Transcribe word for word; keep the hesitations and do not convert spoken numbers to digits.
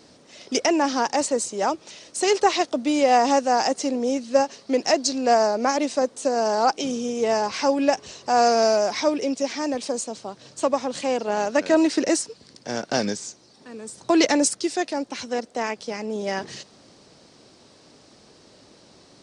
لأنها أساسية. سيلتحق بهذا التلميذ من أجل معرفة رأيه حول حول امتحان الفلسفة. صباح الخير، ذكرني في الاسم. أنس. أنس، قل لي أنس، كيف كان التحضير تاعك؟ يعني